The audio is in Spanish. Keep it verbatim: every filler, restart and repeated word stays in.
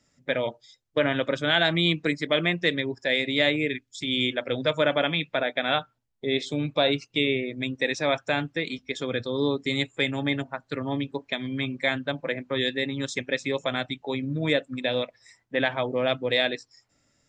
Pero bueno, en lo personal a mí principalmente me gustaría ir, si la pregunta fuera para mí, para Canadá. Es un país que me interesa bastante y que sobre todo tiene fenómenos astronómicos que a mí me encantan. Por ejemplo, yo desde niño siempre he sido fanático y muy admirador de las auroras boreales.